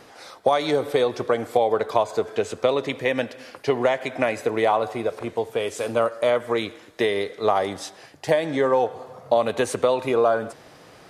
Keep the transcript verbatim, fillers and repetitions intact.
Why you have failed to bring forward a cost of disability payment to recognise the reality that people face in their everyday lives. ten euro on a disability allowance